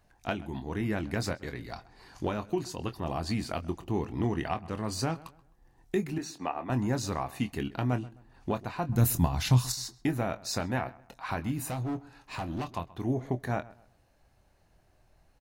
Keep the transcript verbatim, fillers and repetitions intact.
الجمهورية الجزائرية. ويقول صديقنا العزيز الدكتور نوري عبد الرزاق: اجلس مع من يزرع فيك الأمل، وتحدث مع شخص إذا سمعت حديثه حلقت روحك